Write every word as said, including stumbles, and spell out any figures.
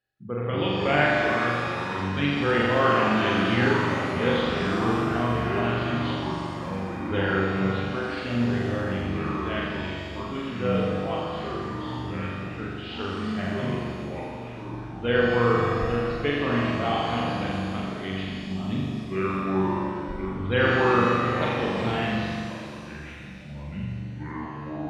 But if I look backward and think very hard on that year, yes, there were consequences. There was friction regarding exactly who does what service in the church service happening. There were there was bickering about how to spend the congregation's money. There were there were a couple of times